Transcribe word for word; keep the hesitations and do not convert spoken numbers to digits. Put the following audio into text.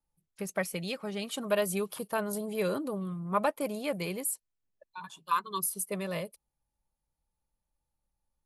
fez parceria com a gente no Brasil, que está nos enviando um- uma bateria deles para ajudar no nosso sistema elétrico.